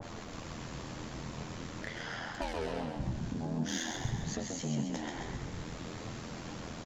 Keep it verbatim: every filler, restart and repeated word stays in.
Муж, сосед.